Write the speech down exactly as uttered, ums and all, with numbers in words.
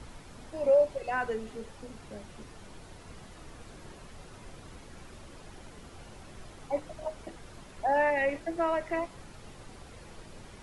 Furou o telhado, a gente vai tudo certo. Aí você fala, é, aí você fala, cara.